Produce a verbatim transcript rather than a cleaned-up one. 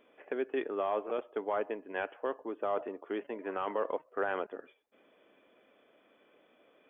Activity allows us to widen the network without increasing the number of parameters.